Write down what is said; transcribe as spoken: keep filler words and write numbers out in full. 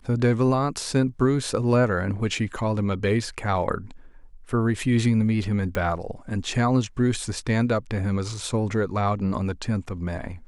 The De Valence sent Bruce a letter in which he called him a base coward for refusing to meet him in battle, and challenged Bruce to stand up to him as a soldier at Loudon on the tenth of May.